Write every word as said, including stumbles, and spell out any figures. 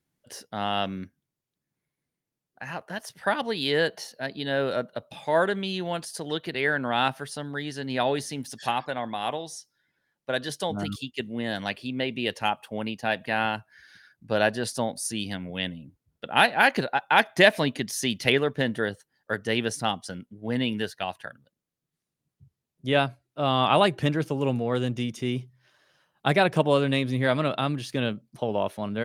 Um, how that's probably it. Uh, you know, a a part of me wants to look at Aaron Rye for some reason. He always seems to pop in our models, but I just don't think he could win. Like, he may be a top twenty type guy, but I just don't see him winning. But I I could I I definitely could see Taylor Pendrith or Davis Thompson winning this golf tournament. Yeah, uh, I like Pendrith a little more than D T. I got a couple other names in here. I'm gonna I'm just gonna hold off on them. They're